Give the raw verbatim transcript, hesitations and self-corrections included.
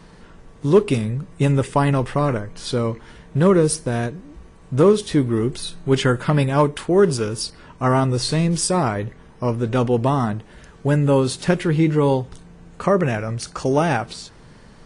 looking in the final product. So notice that those two groups, which are coming out towards us, are on the same side of the double bond. When those tetrahedral carbon atoms collapse,